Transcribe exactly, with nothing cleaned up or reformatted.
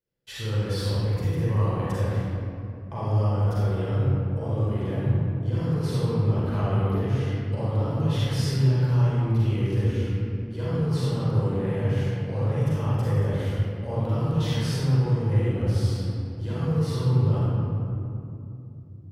Şöyle sohbete devam eder. Allah'ı tanıyan, onu bilen, yalnız onunla kaimdir, ondan başkasıyla kaim değildir. Yalnız ona boyun eğer, ona itaat eder, ondan başkasına boyun eğmez. Yalnız onunla